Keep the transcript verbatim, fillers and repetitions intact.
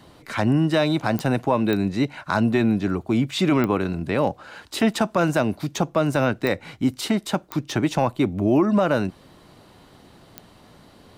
간장이 반찬에 포함되는지 안 되는지를 놓고 입씨름을 벌였는데요. 칠첩반상, 구첩반상 할 때 이 칠첩, 구첩이 정확히 뭘 말하는지